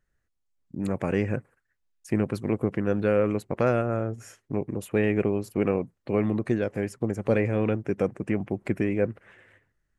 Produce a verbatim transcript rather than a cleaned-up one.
una pareja, sino pues por lo que opinan ya los papás, lo- los suegros, bueno, todo el mundo que ya te ha visto con esa pareja durante tanto tiempo, que te digan.